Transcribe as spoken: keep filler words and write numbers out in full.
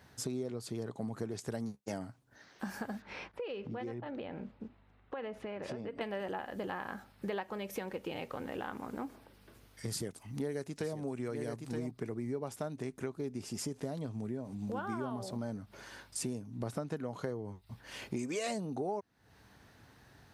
seguía, lo seguía, como que lo extrañaba. Sí, bueno, él, también puede ser, sí. Depende de la, de la, de la conexión que tiene con el amo, ¿no? Es cierto. Y el gatito ya murió, ya, ya, pero vivió bastante, creo que diecisiete años murió, wow. Vivió más o menos. Sí, bastante longevo. Y bien gordo.